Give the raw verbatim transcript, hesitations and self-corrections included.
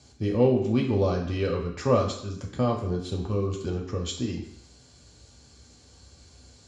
The old legal idea of a trust is the confidence imposed in a trustee.